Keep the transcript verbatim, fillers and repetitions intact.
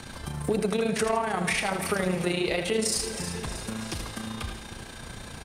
With the glue dry, I'm chamfering the edges.